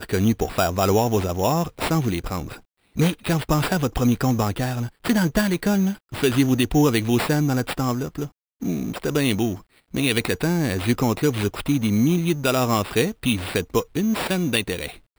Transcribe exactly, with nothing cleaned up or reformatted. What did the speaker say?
connu pour faire valoir vos avoirs sans vous les prendre. Mais quand vous pensez à votre premier compte bancaire, tu sais, dans le temps à l'école, là, vous faisiez vos dépôts avec vos scènes dans la petite enveloppe, là. Hum, c'était bien beau. Mais avec le temps, ce compte-là vous a coûté des milliers de dollars en frais, puis vous ne faites pas une scène d'intérêt.